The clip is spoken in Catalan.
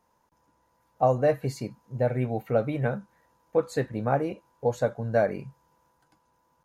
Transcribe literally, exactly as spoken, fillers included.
El dèficit de riboflavina pot ser primari o secundari.